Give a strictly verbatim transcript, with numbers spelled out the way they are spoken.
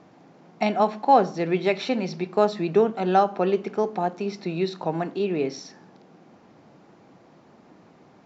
and of course the rejection is because we don't allow political parties to use common areas